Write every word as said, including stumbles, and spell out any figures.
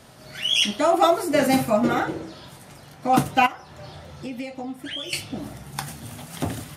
Então, vamos desenformar, cortar e ver como ficou a espuma.